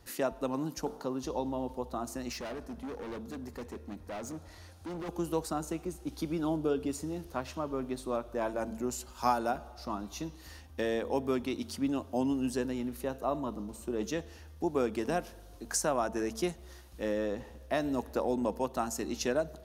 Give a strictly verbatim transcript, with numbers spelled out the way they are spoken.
fiyatlamanın çok kalıcı olmama potansiyeline işaret ediyor olabilir. Dikkat etmek lazım. bin dokuz yüz doksan sekiz iki bin on bölgesini taşma bölgesi olarak değerlendiriyoruz hala şu an için. E, o bölge iki bin onun üzerine yeni bir fiyat almadığımız sürece bu bölgeler kısa vadedeki e, en nokta olma potansiyeli içeren